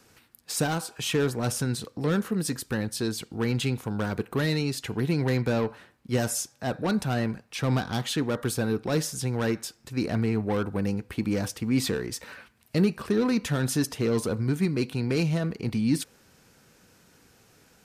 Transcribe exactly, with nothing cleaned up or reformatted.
Sass shares lessons learned from his experiences ranging from Rabbit Grannies to Reading Rainbow. Yes, at one time, Troma actually represented licensing rights to the Emmy Award-winning P B S T V series, and he clearly turns his tales of movie-making mayhem into useful